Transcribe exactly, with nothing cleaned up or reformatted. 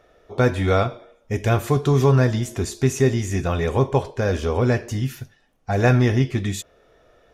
Padua est un photojournaliste spécialisé dans les reportages relatifs à l'Amérique du Sud.